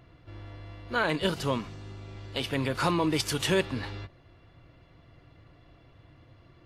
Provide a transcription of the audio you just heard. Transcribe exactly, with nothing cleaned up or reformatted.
Nein, Irrtum. Ich bin gekommen, um dich zu töten.